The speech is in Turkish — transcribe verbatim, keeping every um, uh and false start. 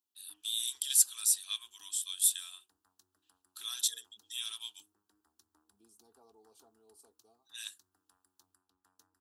Bir İngiliz klasiği abi bu Rolls Royce ya. Kraliçenin bindiği araba bu. Biz ne kadar ulaşamıyor olsak da.